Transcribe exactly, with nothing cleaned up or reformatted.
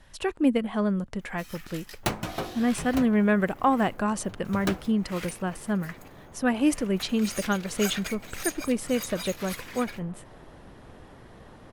It struck me that Helen looked a trifle bleak, and I suddenly remembered all that gossip that Marty Keene told us last summer, so I hastily changed the conversation to a perfectly safe subject like orphans.